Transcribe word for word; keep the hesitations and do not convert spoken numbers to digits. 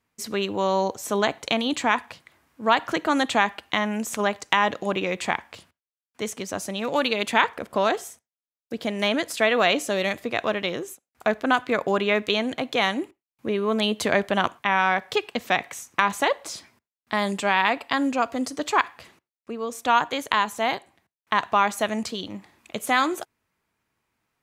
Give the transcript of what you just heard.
we will select any track, right-click on the track and select Add Audio Track. This gives us a new audio track, of course. We can name it straight away so we don't forget what it is. Open up your audio bin again. We will need to open up our Kick Effects asset and drag and drop into the track. We will start this asset at bar seventeen. It sounds